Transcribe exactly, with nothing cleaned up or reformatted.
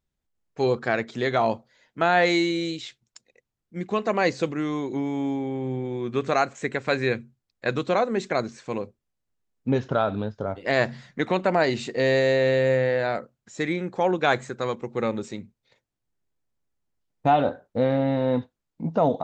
Pô, cara, que legal. Mas me conta mais sobre o, o doutorado que você quer fazer. É doutorado ou mestrado que você falou? Mestrado, mestrado. É, me conta mais. É, seria em qual lugar que você estava procurando, assim? Cara, é, então,